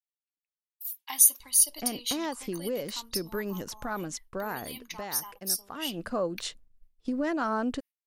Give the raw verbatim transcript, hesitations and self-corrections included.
As the precipitation and as he wished to bring his promised bride back in a fine coach, he went on to